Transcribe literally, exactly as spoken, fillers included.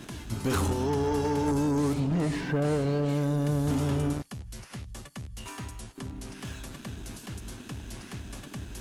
به خود نشست.